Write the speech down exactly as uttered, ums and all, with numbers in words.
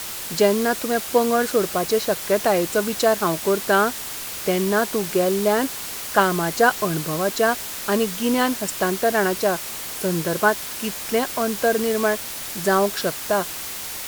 जेन्ना तुवें पंगड सोडपाचे शक्यतायेचो विचार हांव करतां, तेन्ना तूं गेल्ल्यान कामाच्या अणभवाच्या आनी गिन्यान हस्तांतरणाच्या संदर्भांत कितलें अंतर निर्माण जावंक शकता